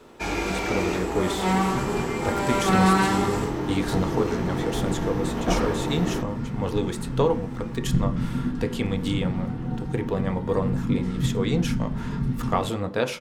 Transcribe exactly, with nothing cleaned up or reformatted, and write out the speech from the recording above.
з приводу якоїсь тактичності їх знаходження в Херсонській області чи щось інше, можливості торгу, практично такими діями, укріпленням оборонних ліній і всього іншого, вказує на те, що